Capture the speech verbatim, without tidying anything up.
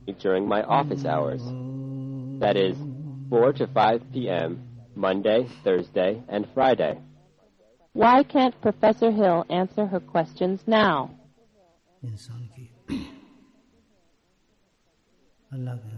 during my office hours. That is, four to five p m Monday, Thursday, and Friday. Why can't Professor Hill answer her questions now?